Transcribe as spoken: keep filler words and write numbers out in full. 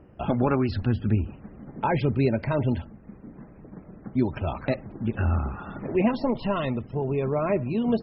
Uh, what are we supposed to be? I shall be an accountant. You a clerk. Uh, ah. We have some time before we arrive. You must